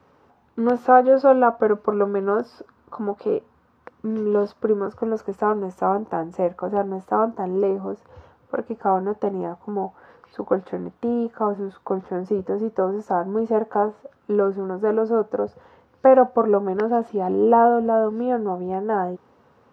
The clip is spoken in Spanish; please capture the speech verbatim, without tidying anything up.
no estaba yo sola, pero por lo menos como que los primos con los que estaban no estaban tan cerca, o sea, no estaban tan lejos, porque cada uno tenía como su colchonetica o sus colchoncitos y todos estaban muy cerca los unos de los otros, pero por lo menos hacia al lado, al lado mío no había nadie.